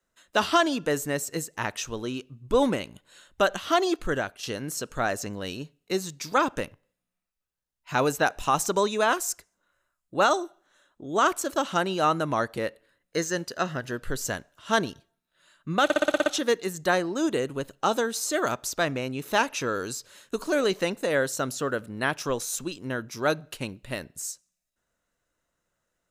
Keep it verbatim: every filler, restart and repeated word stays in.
The honey business is actually booming, but honey production, surprisingly, is dropping. How is that possible, you ask? Well, lots of the honey on the market isn't one hundred percent honey. Much of it is diluted with other syrups by manufacturers who clearly think they are some sort of natural sweetener drug kingpins.